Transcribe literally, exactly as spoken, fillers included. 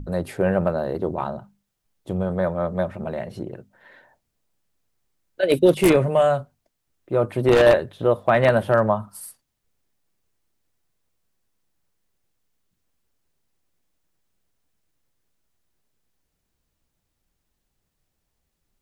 那群什么的也就完了，就没有没有没有没有什么联系了。那你过去有什么比较直接值得怀念的事儿吗？